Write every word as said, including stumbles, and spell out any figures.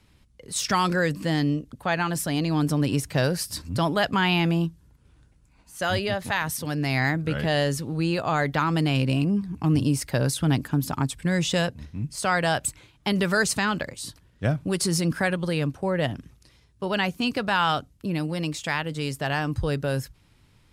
stronger than, quite honestly, anyone's on the East Coast. Don't let Miami sell you a fast one there, because right. we are dominating on the East Coast when it comes to entrepreneurship, mm-hmm. startups, and diverse founders, yeah. which is incredibly important. But when I think about, you know, winning strategies that I employ both